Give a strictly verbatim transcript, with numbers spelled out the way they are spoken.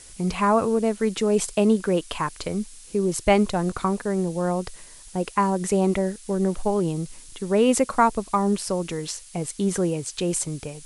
and how it would have rejoiced any great captain who was bent on conquering the world, like Alexander or Napoleon, to raise a crop of armed soldiers as easily as Jason did.